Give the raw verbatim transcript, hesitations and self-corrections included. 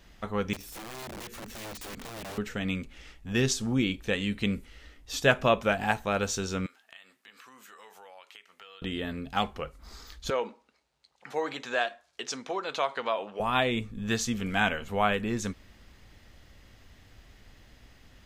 talk about these three different things to include in your training this week that you can step up that athleticism and improve your overall capability and output. So before we get to that, it's important to talk about why this even matters, why it is important.